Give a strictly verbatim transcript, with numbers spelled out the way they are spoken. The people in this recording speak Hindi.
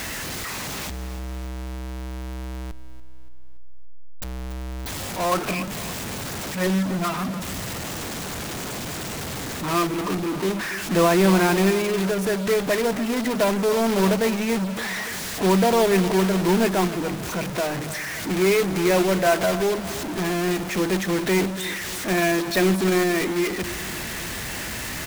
और ट्रेन हाँ हाँ बिल्कुल बिल्कुल दवाइयाँ बनाने में भी यूज कर सकते हैं। पहली बात ये जो ट्रांसफार्मर मोटर है ये कोडर और इनकोडर दोनों काम करता है। ये दिया हुआ डाटा को छोटे छोटे चंक्स में ये